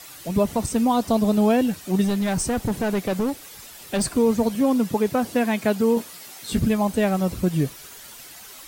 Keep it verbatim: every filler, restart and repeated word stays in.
On doit forcément attendre Noël ou les anniversaires pour faire des cadeaux? Est-ce qu'aujourd'hui on ne pourrait pas faire un cadeau supplémentaire à notre Dieu?